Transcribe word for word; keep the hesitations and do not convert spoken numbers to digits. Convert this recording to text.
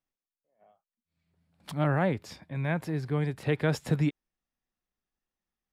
All right, and that is going to take us to the